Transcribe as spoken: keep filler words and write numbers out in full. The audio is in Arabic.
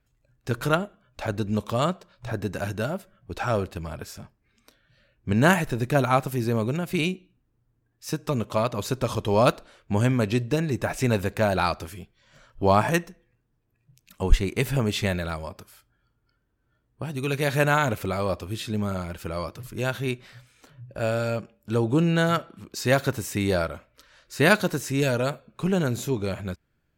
تقرأ، تحدد نقاط، تحدد أهداف وتحاول تمارسها. من ناحية الذكاء العاطفي زي ما قلنا في ستة نقاط أو ستة خطوات مهمة جدا لتحسين الذكاء العاطفي. واحد، أو شيء افهم إيش يعني العواطف. واحد يقول لك يا أخي أنا أعرف العواطف، إيش اللي ما أعرف العواطف؟ يا أخي آه لو قلنا سياقة السيارة، سياقة السيارة كلنا نسوقها إحنا